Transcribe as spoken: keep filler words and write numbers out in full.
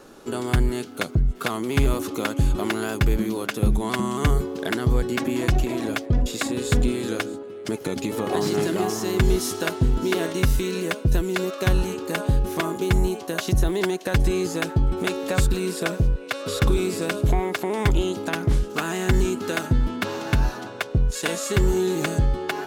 Under my neck, caught me off guard. I'm like, baby, what a guan. And nobody be a killer. She says killer. Make her give her all she tell me say mister, me a the failure. Tell me make her lick her from Benita. She tell me make her tease her, make her please her, squeeze her, pum pum eat her, buy Anita, sesame.